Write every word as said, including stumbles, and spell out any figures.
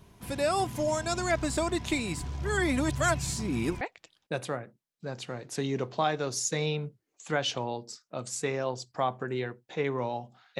Fidel for another episode of Cheese with Francie. Correct? That's right. That's right. So you'd apply those same thresholds of sales, property, or payroll,